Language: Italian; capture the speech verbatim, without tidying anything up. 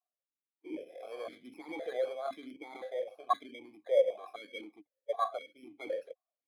Sì, eh, diciamo che vogliono anche evitare forse matrimoni di comodo, sai, quelli che è abbastanza